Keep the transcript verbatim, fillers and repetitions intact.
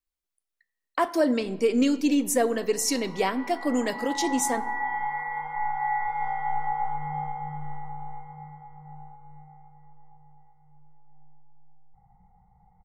Attualmente ne utilizza una versione bianca con una croce di San...